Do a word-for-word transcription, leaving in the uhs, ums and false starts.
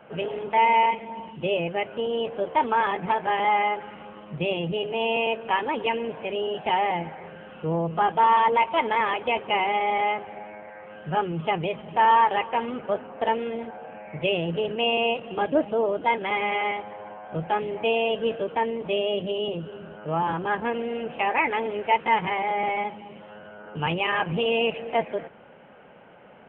विंद देवकी सुत माधव देहि मे तनयं श्रीश गोपबालक नायक वंश विस्तारकं पुत्रं देहि मे मधुसूदन सुतं देहि सुतं देहि त्वामहं शरणं गतः मयाभीष्ट